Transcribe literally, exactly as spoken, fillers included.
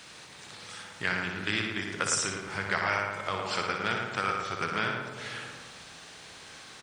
يعني الليل بيتقسم هجعات أو خدمات، ثلاث خدمات.